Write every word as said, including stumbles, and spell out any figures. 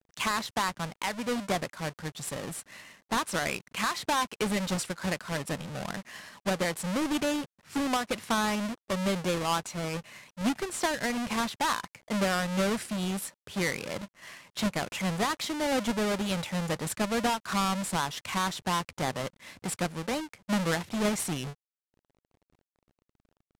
cash back on everyday debit card purchases. That's right, cash back isn't just for credit cards anymore. Whether it's a movie date, flea market find, or midday latte, you can start earning cash back, and there are no fees, period. Check out transaction eligibility and terms at discover.com slash cashback debit. Discover Bank, member F D I C.